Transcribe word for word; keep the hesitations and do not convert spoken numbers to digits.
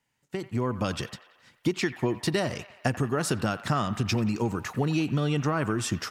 fit your budget. Get your quote today at Progressive dot com to join the over twenty-eight million drivers who